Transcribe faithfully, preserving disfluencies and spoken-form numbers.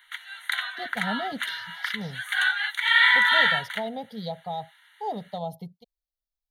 Ketähän ei kiinnosta, niin. Mut voitais kai mekin jakaa. Toivottavasti